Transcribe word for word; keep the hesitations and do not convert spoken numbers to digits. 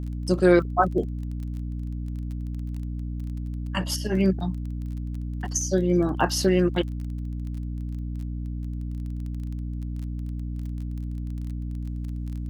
Donc heu, moi j'ai absolument, absolument, absolument.